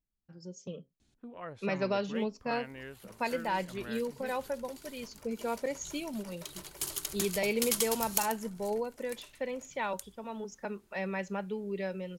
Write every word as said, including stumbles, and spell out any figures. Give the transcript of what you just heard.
assim. Mas eu gosto de música qualidade. E o coral foi bom por isso, porque eu aprecio muito. E daí ele me deu uma base boa para eu diferenciar o que que é uma música é, mais madura, menos